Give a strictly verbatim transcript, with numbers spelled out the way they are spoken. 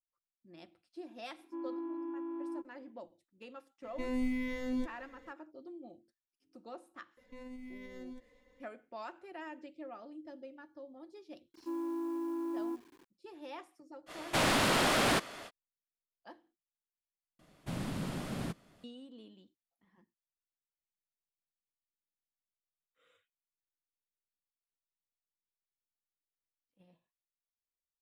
né? Porque de resto, todo mundo mata personagem bom. Tipo, Game of Thrones, o cara matava todo mundo que tu gostava. O Harry Potter, a J K Rowling também matou um monte de gente. Então, de resto, os autores... Hã? E Lily. Uhum. É.